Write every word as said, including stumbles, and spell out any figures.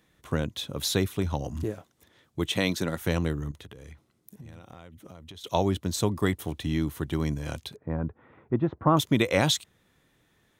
print of Safely Home, yeah. which hangs in our family room today. And I've, I've just always been so grateful to you for doing that. And it just prompts me to ask,